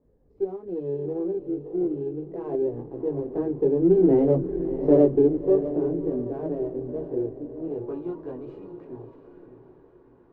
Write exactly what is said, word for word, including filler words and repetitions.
Nel momento in cui l'Italia abbiamo tante donne in meno, sarebbe importante andare invece a restituire quegli organici in più.